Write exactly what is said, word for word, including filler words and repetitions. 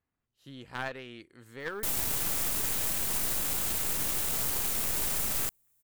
He had a very...